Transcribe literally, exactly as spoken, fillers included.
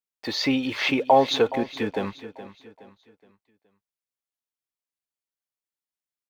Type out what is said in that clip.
to see if she also could do them.